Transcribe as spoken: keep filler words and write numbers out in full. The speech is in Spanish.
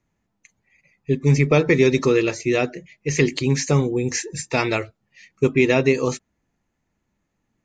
El principal periódico de la ciudad es el "Kingston Whig-Standard", propiedad de Oscar St.